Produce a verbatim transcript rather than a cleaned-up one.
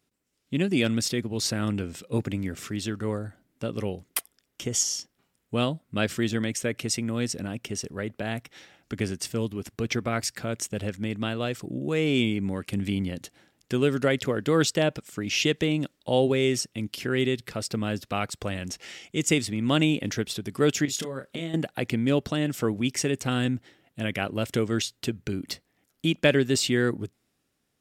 You know the unmistakable sound of opening your freezer door? That little kiss? Well, my freezer makes that kissing noise, and I kiss it right back because it's filled with ButcherBox cuts that have made my life way more convenient. Delivered right to our doorstep, free shipping, always, and curated customized box plans. It saves me money and trips to the grocery store, and I can meal plan for weeks at a time, and I got leftovers to boot. Eat better this year with